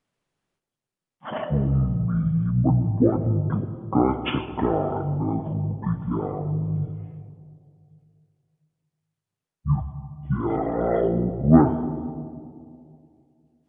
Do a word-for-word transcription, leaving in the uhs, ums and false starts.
วันหยุดราชการนะรู้หรือยังหยุดยาวเว้ย